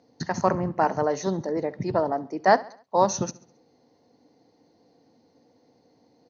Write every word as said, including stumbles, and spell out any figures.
que formin part de la junta directiva de l'entitat o associació.